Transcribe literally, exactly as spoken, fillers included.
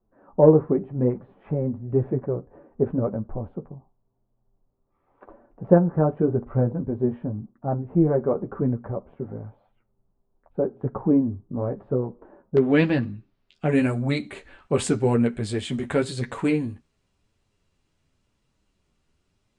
all of which makes change difficult, if not impossible. The seventh card shows the present position, and here I got the Queen of Cups reversed. So it's the Queen, right? So the women are in a weak or subordinate position because it's a queen.